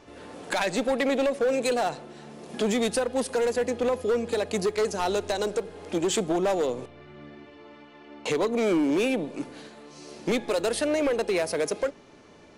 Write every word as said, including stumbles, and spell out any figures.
काळजीपोटी मी तुला फोन केला, तुझी विचारपूस करण्यासाठी तुला फोन केला की जे काही झालं त्यानंतर तुझ्याशी बोलावं. हे बघ, मी मी प्रदर्शन नाही म्हणत या सगळ्याचं, पण